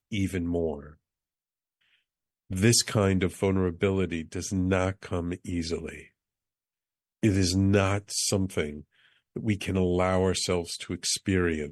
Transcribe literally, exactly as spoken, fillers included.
even more. This kind of vulnerability does not come easily. It is not something that we can allow ourselves to experience